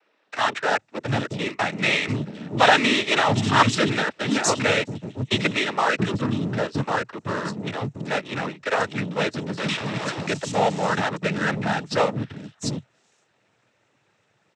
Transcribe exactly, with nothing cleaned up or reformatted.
contract with another team by name. But I mean, you know, I'm sitting there thinking, okay, he could be Amari Cooper because Amari Cooper, you know, that, you know, you could argue plays a position where he can get the ball more and have a bigger impact. So